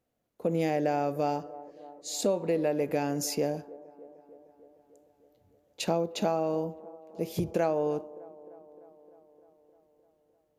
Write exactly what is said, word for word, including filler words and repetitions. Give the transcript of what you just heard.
Kunialava sobre la elegancia. Chao, chao, lejitraot.